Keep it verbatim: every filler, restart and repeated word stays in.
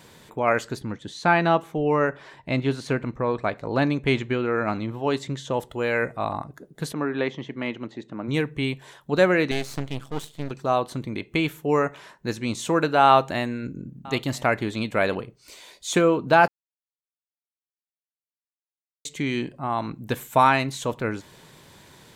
requires customers to sign up for and use a certain product like a landing page builder, an invoicing software, uh, customer relationship management system, an E R P, whatever it is, something hosted in the cloud, something they pay for, that's being sorted out, and they can start using it right away. So that's to um, define software